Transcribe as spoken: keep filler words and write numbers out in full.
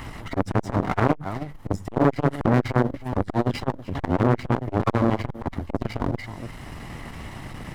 Stationale, systemische, finnische, französische, italienische, niederländische, portugiesische anschauen.